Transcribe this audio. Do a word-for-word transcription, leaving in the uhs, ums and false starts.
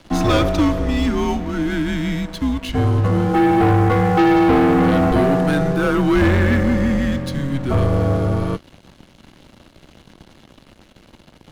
left of me away to children, and old men that way to die.